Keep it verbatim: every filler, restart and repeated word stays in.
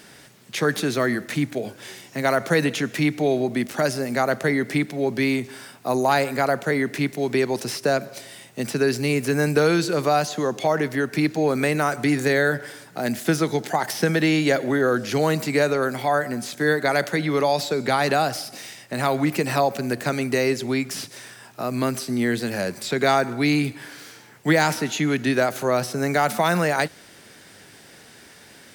Churches are your people. And God, I pray that your people will be present. And God, I pray your people will be a light. And God, I pray your people will be able to step into those needs. And then those of us who are part of your people and may not be there in physical proximity, yet we are joined together in heart and in spirit. God, I pray you would also guide us and how we can help in the coming days, weeks, uh, months, and years ahead. So God, we we ask that you would do that for us. And then God, finally, I